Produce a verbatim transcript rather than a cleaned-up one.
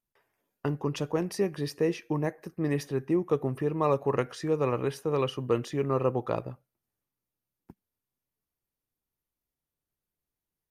En conseqüència existeix un acta administratiu que confirma la correcció de la resta de la subvenció no revocada.